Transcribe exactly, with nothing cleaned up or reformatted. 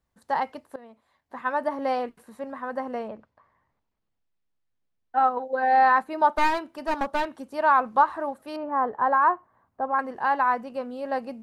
شفتها اكيد في في حمادة هلال، في فيلم حمادة هلال. او في مطاعم كده، مطاعم كتيرة على البحر وفيها القلعة. طبعا القلعة دي جميلة جدا.